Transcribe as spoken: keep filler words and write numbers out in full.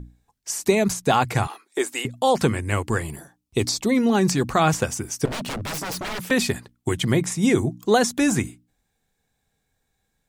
Stamps dot com is the ultimate no-brainer. It streamlines your processes to make your business more efficient, which makes you less busy.